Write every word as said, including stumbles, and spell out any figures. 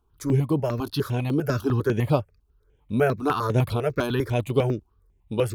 چوہے کو باورچی خانے میں داخل ہوتے دیکھا۔ میں اپنا آدھا کھانا پہلے ہی کھا چکا ہوں۔ بس